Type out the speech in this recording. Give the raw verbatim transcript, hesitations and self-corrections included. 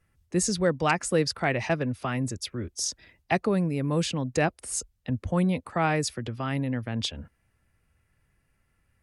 This is where Black Slave's Cry to Heaven finds its roots, echoing the emotional depths and poignant cries for divine intervention.